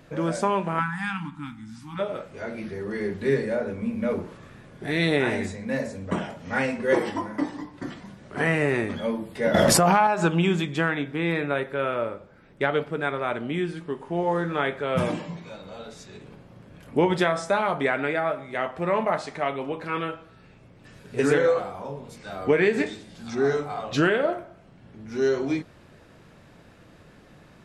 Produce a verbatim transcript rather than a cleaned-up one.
Do a song behind the animal cookies. That's what up. Y'all get that real deal. Y'all let me know. Man. I ain't seen that since about ninth grade, man. Man. Okay. So how's the music journey been? Like, uh, y'all been putting out a lot of music, recording, like, uh. We got a lot of shit. What would y'all style be? I know y'all y'all put on by Chicago. What kind of is drill? It? Our own style. What is it? Drill. Drill? Drill. We